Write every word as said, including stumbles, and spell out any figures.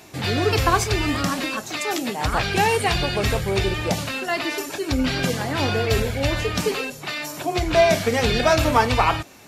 모르겠다 하시는 분들한테 다 추천입니다. 자, 뼈의 장국 먼저 보여드릴게요. 슬라이드 십칠 인치잖아요. 네, 이거 십칠 솜인데 그냥 일반 솜 아니고 앞